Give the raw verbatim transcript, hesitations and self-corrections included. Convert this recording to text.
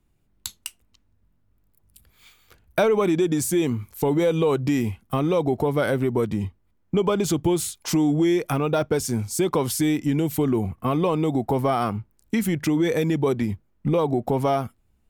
Everybody dey the same for where law dey, and law go cover everybody. Nobody suppose throw away another person sake of say e no follow, and law no go cover am. If you throw away anybody, law go cover